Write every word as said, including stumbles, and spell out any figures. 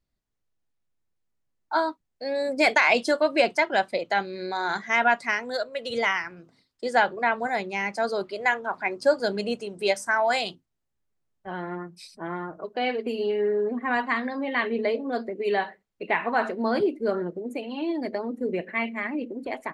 Ơ, ừm, hiện tại chưa có việc chắc là phải tầm, ờ, hai ba tháng nữa mới đi làm, chứ giờ cũng đang muốn ở nhà trau dồi kỹ năng học hành trước rồi mới đi tìm việc sau ấy. À, à, ô vậy thì hai ba tháng nữa mới làm thì lấy cũng được, tại vì là kể cả có vào chỗ mới thì thường là cũng sẽ người ta cũng thử việc hai tháng thì cũng sẽ chẳng